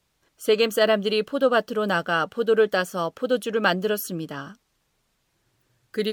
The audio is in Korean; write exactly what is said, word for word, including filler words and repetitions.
세겜 사람들이 포도밭으로 나가 포도를 따서 포도주를 만들었습니다. 그리고